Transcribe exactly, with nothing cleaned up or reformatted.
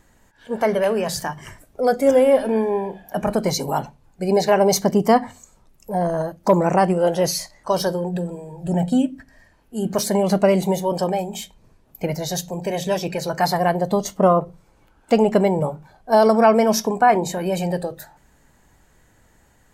Un tall de veu i ja està. La tele, per tot és igual. Vull dir, més gran o més petita, com la ràdio doncs és cosa d'un equip, i pots tenir els aparells més bons o menys. T V tres és puntera, és lògic, és la casa gran de tots, però tècnicament no. Laboralment els companys, hi ha gent de tot.